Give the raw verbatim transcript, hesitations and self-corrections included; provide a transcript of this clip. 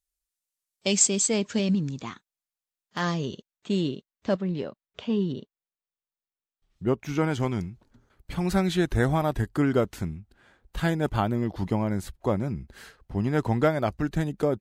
엑스에스에프엠입니다. I, D, W, K. 몇 주 전에 저는 평상시에 대화나 댓글 같은 타인의 반응을 구경하는 습관은 본인의 건강에 나쁠 테니까